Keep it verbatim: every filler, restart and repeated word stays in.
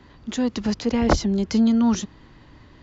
джой ты повторяешься мне ты не нужен